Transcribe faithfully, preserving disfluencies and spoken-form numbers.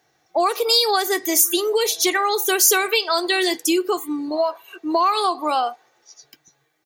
Orkney was a distinguished general serving under the Duke of Mar- Marlborough.